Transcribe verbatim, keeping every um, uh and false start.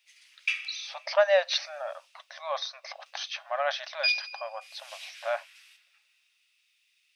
Судалгааны ажил нь бүтлгүй болсон тул готорч маргааш илүү ажиллах тухай бодсон бол та.